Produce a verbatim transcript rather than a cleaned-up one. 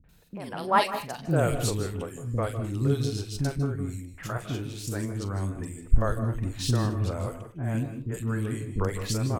you know, like them. Absolutely. But he loses his temper, he trashes things around the apartment, he storms out, and it really breaks them up.